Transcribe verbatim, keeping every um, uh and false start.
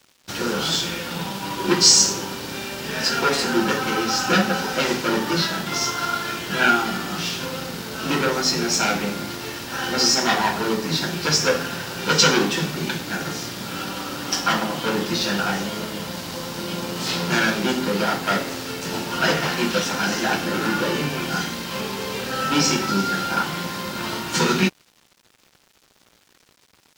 which is supposed to be the case, not of any politicians, na hindi naman sinasabing masasama mga politician, just that that's the way it should be. Ang mga politician ay na nandito dapat ay pakita sa kanila at naibigay yung mga basic need na tao. For the